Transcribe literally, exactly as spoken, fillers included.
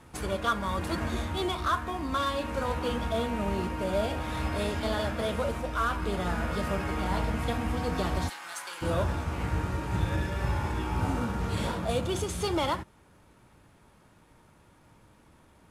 Γυναίκα Outfit είναι από My Protein, εννοείται. Ε, καλά λατρεύω, έχω άπειρα διαφορετικά και μου φτιάχνουν πολύ διάταση στο γυμναστήριο. Ε, επίσης σήμερα